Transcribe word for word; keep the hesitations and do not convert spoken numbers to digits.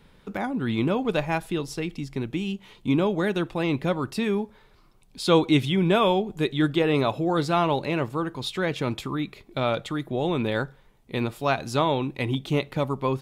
the boundary. You know where the half-field safety is going to be. You know where they're playing cover two. So if you know that you're getting a horizontal and a vertical stretch on Tariq, uh, Tariq Woolen there in the flat zone, and he can't cover both